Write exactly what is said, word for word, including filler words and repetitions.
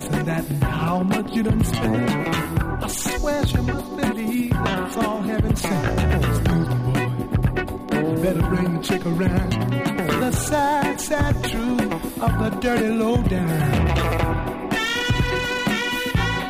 that how much you done spent. I swear she must believe that it's all heaven sent. Excuse me, boy, you better bring the chick around. The sad, sad truth of the dirty lowdown.